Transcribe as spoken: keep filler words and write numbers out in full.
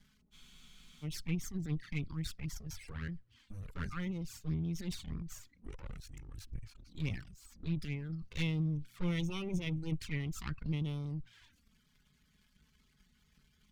more spaces and create more spaces for, for artists and musicians. We always need more spaces. Yes, we do. And for as long as I've lived here in Sacramento,